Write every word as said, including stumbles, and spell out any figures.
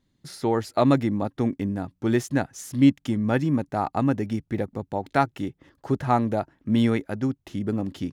Source ꯑꯃꯒꯤ ꯃꯇꯨꯡ ꯏꯟꯅ ꯄꯨꯂꯤꯁꯅ ꯁ꯭ꯃꯤꯊꯀꯤ ꯃꯔꯤ ꯃꯇꯥ ꯑꯃꯗꯒꯤ ꯄꯤꯔꯛꯄ ꯄꯥꯎꯇꯥꯛꯀꯤ ꯈꯨꯠꯊꯥꯡꯗ ꯃꯤꯑꯣꯏ ꯑꯗꯨ ꯊꯤꯕ ꯉꯝꯈꯤ꯫